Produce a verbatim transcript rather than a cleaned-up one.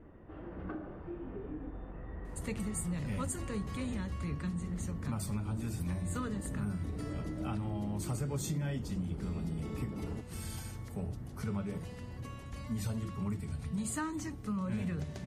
素敵ですね、えー、ポツンと一軒家っていう感じでしょうか。まあそんな感じですね。そうですか、うん、あの佐世保市街地に行くのに結構こう車でにじゅうさんじゅっぷん降りていかない。にじゅうさんじゅっぷん降りる、えー